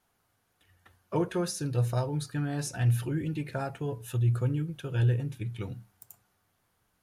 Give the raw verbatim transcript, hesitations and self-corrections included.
Autos sind erfahrungsgemäß ein Frühindikator für die konjunkturelle Entwicklung.